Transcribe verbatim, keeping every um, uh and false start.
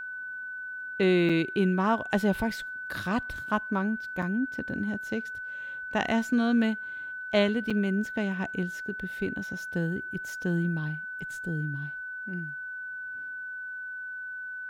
øh, en meget, altså jeg har faktisk ret, ret mange gange til den her tekst. Der er sådan noget med, alle de mennesker, jeg har elsket, befinder sig stadig et sted i mig. Et sted i mig. Mm.